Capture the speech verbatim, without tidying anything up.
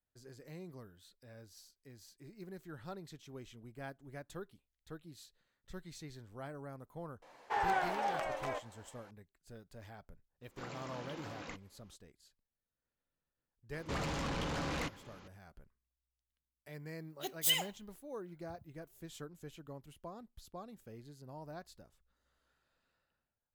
as, as anglers, as is even if you're hunting situation, we got we got turkey. Turkey's turkey season's right around the corner. Big game applications are starting to, to, to happen, if they're not already happening in some states. Deadlines are starting to happen. And then, like, like I mentioned before, you got you got fish. Certain fish are going through spawn spawning phases and all that stuff.